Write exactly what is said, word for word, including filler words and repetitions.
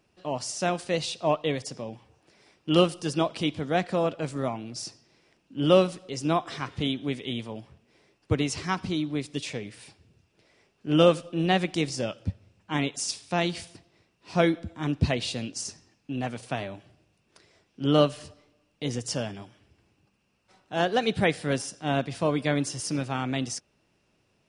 or selfish or irritable. Love does not keep a record of wrongs. Love is not happy with evil, but is happy with the truth. Love never gives up, and its faith, hope, and patience never fail. Love is eternal. Uh, let me pray for us uh, before we go into some of our main discussion.